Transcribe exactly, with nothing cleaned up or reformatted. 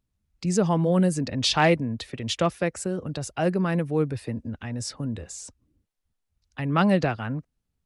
Diese Hormone sind entscheidend für den Stoffwechsel und das allgemeine Wohlbefinden eines Hundes. Ein Mangel daran